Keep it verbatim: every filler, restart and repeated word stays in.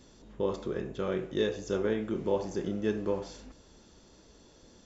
for us to enjoy yes he's a very good boss he's a Indian boss